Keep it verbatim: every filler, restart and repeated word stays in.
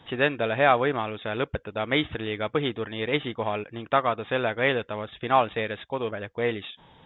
said endale hea võimaluse lõpetada meistriliiga põhiturniir esikohal ning tagada sellega eeldatavas finaalseerias koduväljaku eelis.